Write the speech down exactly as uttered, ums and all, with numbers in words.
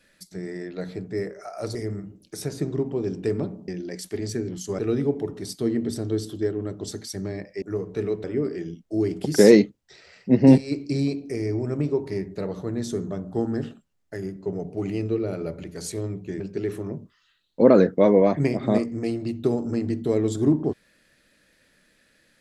Este, la gente hace, se hace un grupo del tema, de la experiencia del usuario. Te lo digo porque estoy empezando a estudiar una cosa que se llama el lotario, el U X. Ok. Uh-huh. Y, y eh, un amigo que trabajó en eso en Bancomer, eh, como puliendo la, la aplicación que el teléfono. Órale, va, va, va. Me, me, me invitó, me invitó a los grupos.